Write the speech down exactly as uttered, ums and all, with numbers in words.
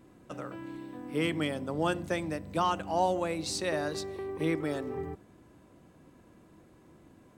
other. Amen. The one thing that God always says, amen,